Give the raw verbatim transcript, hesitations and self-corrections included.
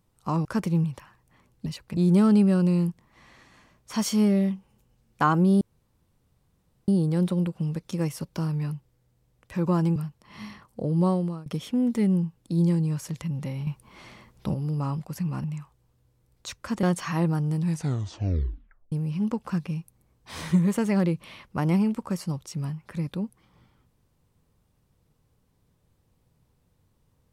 아우, 축하드립니다. 이 년이면은 사실 남이 이 년 정도 공백기가 있었다 하면 별거 아닌만 어마어마하게 힘든 이 년이었을 텐데 너무 마음고생 많네요. 축하드려. 잘 맞는 회사여서 이미 행복하게 회사 생활이 마냥 행복할 순 없지만 그래도